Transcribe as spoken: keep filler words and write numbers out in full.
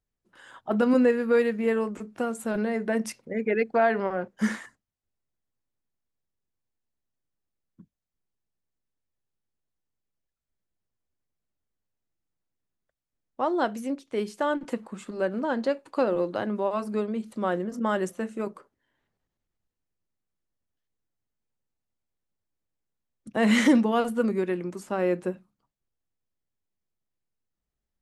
Adamın evi böyle bir yer olduktan sonra evden çıkmaya gerek var mı? Valla bizimki de işte Antep koşullarında ancak bu kadar oldu. Hani boğaz görme ihtimalimiz maalesef yok. Boğaz'da mı görelim bu sayede?